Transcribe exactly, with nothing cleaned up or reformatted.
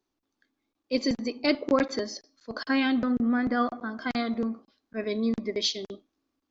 It is the headquarters for Kayandong Mandal and Kayandong Revenue Division.